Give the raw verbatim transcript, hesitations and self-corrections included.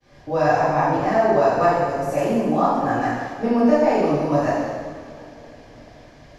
وأربعمائة وواحد وتسعين مواطنا من منتجعي منظومة